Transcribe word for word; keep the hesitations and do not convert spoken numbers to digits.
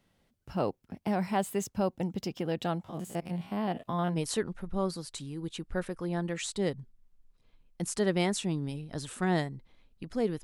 Pope, or has this Pope in particular, John Paul the Second, had on made certain proposals to you which you perfectly understood. Instead of answering me as a friend, you played with